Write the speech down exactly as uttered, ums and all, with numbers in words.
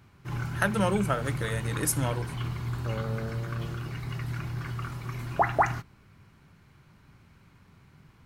حد معروف على فكرة، يعني الاسم معروف. آه...